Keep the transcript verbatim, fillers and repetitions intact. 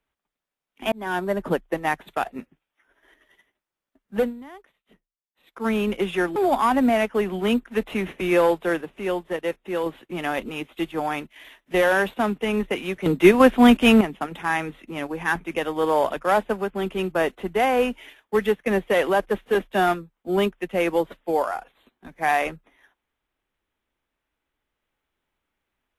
And now I'm going to click the Next button. The next screen is your, it will automatically link the two fields or the fields that it feels, you know, it needs to join. There are some things that you can do with linking, and sometimes, you know, we have to get a little aggressive with linking, but today we're just going to say let the system link the tables for us, okay?